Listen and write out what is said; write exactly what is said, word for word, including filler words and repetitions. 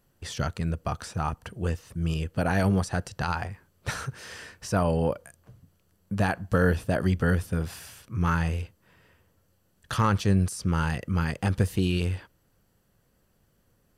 struck and the buck stopped with me, but I almost had to die. So that birth, that rebirth of my conscience, my my empathy,